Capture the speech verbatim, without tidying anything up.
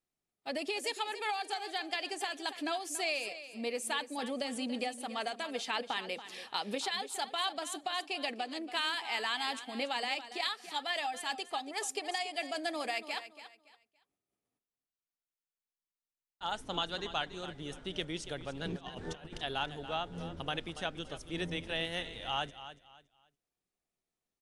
और देखिए इसी खबर पर और ज्यादा जानकारी के साथ लखनऊ से मेरे साथ मौजूद है जी मीडिया संवाददाता विशाल पांडे। विशाल, सपा बसपा के गठबंधन का ऐलान आज होने वाला है, क्या खबर है और साथ ही कांग्रेस के बिना ये गठबंधन हो रहा है क्या? आज समाजवादी पार्टी और बीएसपी के बीच गठबंधन का औपचारिक ऐलान होगा। हमारे पीछे आप जो तस्वीरें देख रहे हैं, आज आज